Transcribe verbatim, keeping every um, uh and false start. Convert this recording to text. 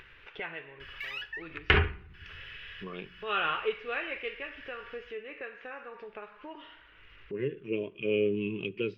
carrément le cran au-dessus. Ouais. Voilà. Et toi, il y a quelqu'un qui t'a impressionné comme ça dans ton parcours ? Oui, alors, euh, à place